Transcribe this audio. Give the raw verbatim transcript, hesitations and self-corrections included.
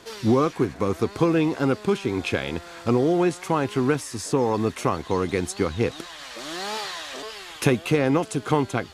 Work with both a pulling and a pushing chain, and always try to rest the saw on the trunk or against your hip. Take care not to contact